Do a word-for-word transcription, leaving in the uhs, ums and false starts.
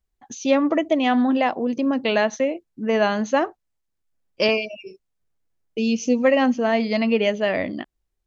siempre teníamos la última clase de danza, eh, y súper cansada y yo no quería saber nada.